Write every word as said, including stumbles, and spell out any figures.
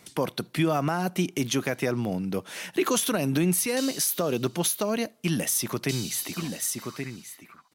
sport più amati e giocati al mondo, ricostruendo insieme, storia dopo storia, il lessico tennistico. Il lessico tennistico.